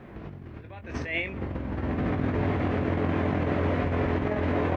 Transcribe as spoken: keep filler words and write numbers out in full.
It's about the same.